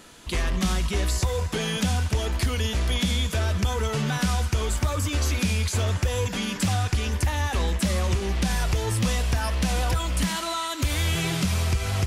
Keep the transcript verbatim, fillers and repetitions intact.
Get my gifts, open up, what could it be? That motor mouth, those rosy cheeks, a baby talking tattletale who babbles without fail. Don't tattle on me.